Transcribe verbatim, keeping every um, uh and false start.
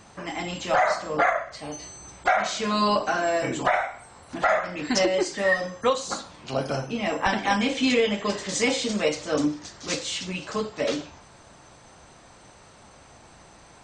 Any job still, Ted? You sure? Um, I've had the repairs done. Russ, like that. You know, and, and if you're in a good position with them, which we could be,